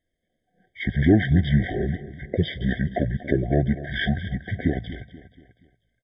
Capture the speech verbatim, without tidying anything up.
Ce village médiéval est considéré comme étant l'un des plus jolis de Picardie.